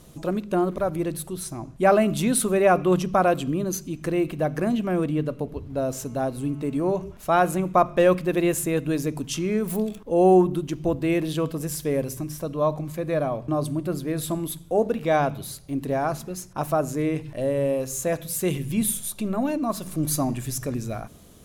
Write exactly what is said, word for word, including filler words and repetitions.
tramitando para vir a discussão. E além disso, o vereador de Pará de Minas, e creio que da grande maioria da, das cidades do interior, fazem o papel que deveria ser do executivo ou do, de poderes de outras esferas, tanto estadual como federal. Nós muitas vezes somos obrigados, entre aspas, a fazer é, certos serviços que não é nossa função de fiscalizar.